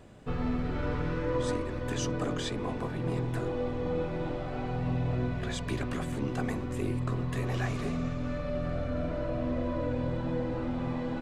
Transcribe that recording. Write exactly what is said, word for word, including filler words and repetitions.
Siente su próximo movimiento. Respira profundamente y contén el aire.